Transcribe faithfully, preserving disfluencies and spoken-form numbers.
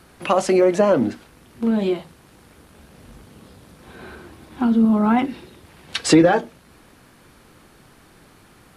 Passing your exams. Were you? I'll do all right. See that?